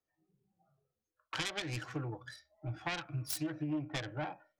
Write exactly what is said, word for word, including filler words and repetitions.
قريب ad yekfu lweqt, nfaṛeq nettsna-ten i terbaɛ.